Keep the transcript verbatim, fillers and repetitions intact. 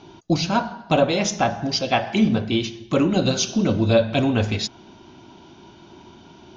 Ho sap per haver estat mossegat ell mateix per una desconeguda en una festa.